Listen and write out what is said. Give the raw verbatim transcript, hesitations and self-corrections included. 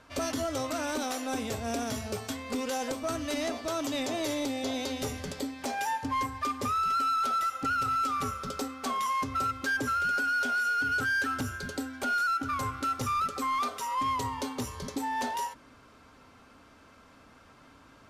পাগল বানায়া ঘুরার বনে বনে